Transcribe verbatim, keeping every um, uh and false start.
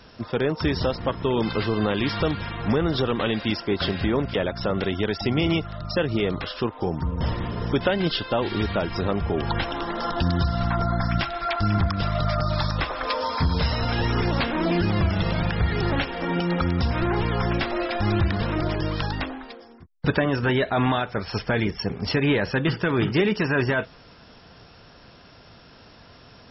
конференции со спортовым журналистом, менеджером олимпийской чемпионки Александры Герасимени Сергеем Щурком. Питание читал Виталь Цыганков. Питання задає аматор со столицы. Сергей, особисто вы делите завзят